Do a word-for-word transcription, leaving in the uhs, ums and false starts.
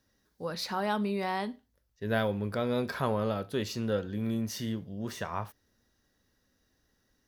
我是朝阳名媛。现在我们刚刚看完了最新的零零七无暇。